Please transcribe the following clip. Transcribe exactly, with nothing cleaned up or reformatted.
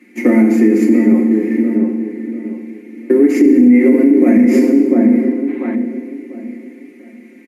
Trying to see a snail. Here we see the needle in place.